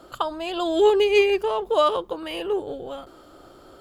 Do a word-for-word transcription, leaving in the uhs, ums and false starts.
เขาไม่รู้นี่ครอบครัวเขาก็ไม่รู้อะ